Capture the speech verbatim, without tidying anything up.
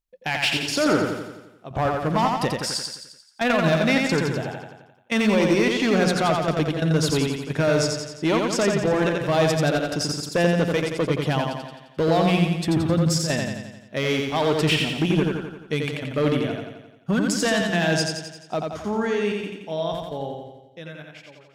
actually serve, apart from optics? I don't have an answer to that. Anyway, the issue has cropped up again this week because the Oversight Board advised Meta to suspend the Facebook account belonging to Hun Sen, a politician leader in Cambodia. Hun Sen has a pretty awful international